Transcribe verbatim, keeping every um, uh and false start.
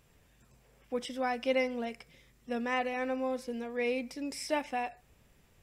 which is why getting like the mad animals and the raids and stuff at